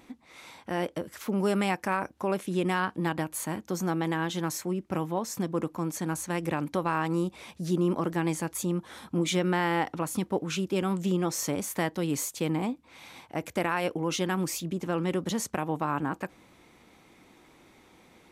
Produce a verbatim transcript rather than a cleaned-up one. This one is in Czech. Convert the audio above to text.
fungujeme jakákoliv jiná nadace, to znamená, že na svůj provoz nebo dokonce na své grantování jiným organizacím můžeme vlastně použít jenom výnosy z této jistiny, která je uložena, musí být velmi dobře spravována. Tak